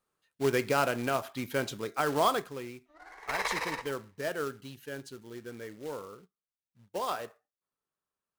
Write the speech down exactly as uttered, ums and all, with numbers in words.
where they got enough defensively. Ironically, I actually think they're better defensively than they were, but